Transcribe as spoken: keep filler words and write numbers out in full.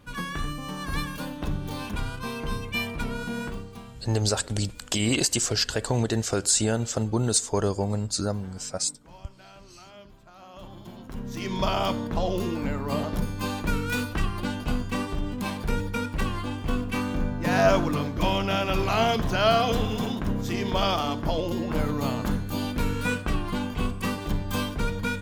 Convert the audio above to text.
In dem Sachgebiet G ist die Vollstreckung mit den Vollziehern von Bundesforderungen zusammengefasst. Yeah, well, I'm going down to Limetown, see my pony run.